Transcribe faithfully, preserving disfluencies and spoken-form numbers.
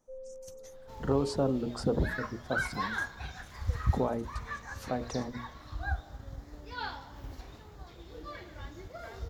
Rosa looks up for the first time, quite frightened.